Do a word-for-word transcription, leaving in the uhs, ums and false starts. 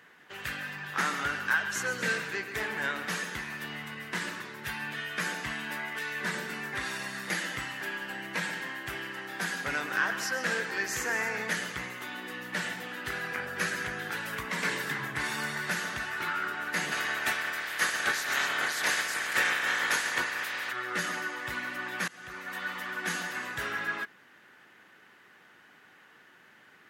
I'm an absolute beginner. But I'm absolutely sane.